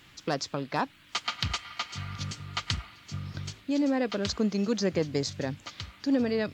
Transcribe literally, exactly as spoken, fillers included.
els plats pel cap. I anem ara per als continguts d'aquest vespre. D'una manera